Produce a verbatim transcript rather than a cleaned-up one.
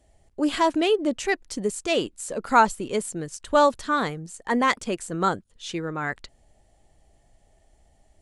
We have made the trip to the States across the isthmus twelve times, and that takes a month, she remarked.